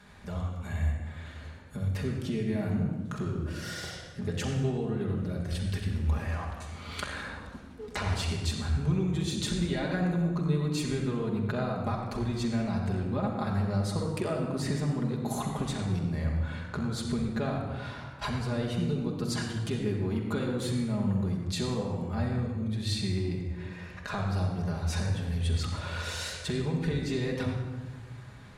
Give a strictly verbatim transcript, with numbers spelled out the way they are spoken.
네. 어, 태극기에 대한 그 그러니까 정보를 여러분들한테 좀 드리는 거예요. 다 아시겠지만 무능주 시천리 야간 근무 끝내고 집에 들어오니까 막 돌이 지난 아들과 아내가 서로 껴안고 세상 모르게 콜콜 자고 있네요. 그 모습 보니까 밤사이 힘든 것도 싹 잊게 되고 입가에 웃음이 나오는 거 있죠. 아유 응주씨 감사합니다. 사연 좀 해주셔서. 저희 홈페이지에 당